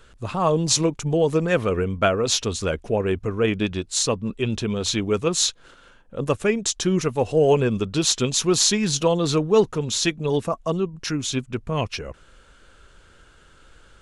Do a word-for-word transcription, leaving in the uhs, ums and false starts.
The hounds looked more than ever embarrassed as their quarry paraded its sudden intimacy with us, and the faint toot of a horn in the distance was seized on as a welcome signal for unobtrusive departure.